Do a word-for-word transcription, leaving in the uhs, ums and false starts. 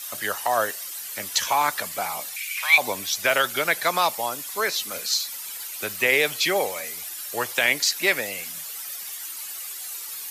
of your heart and talk about problems that are going to come up on Christmas, the day of joy, or Thanksgiving.